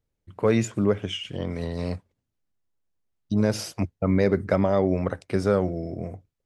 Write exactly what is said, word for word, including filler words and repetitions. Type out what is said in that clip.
الكويس والوحش يعني. في ناس مهتمية بالجامعة ومركزة